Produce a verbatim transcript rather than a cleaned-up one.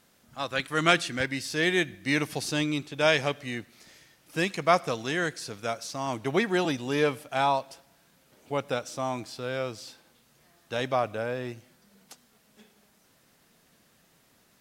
Oh, thank you very much. You may be seated. Beautiful singing today. Hope you think about the lyrics of that song. Do we really live out what that song says day by day?